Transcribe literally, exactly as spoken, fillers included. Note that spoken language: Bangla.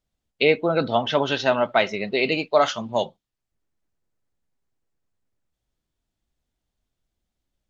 এ কোন একটা ধ্বংসাবশেষে আমরা পাইছি, কিন্তু এটা কি করা সম্ভব?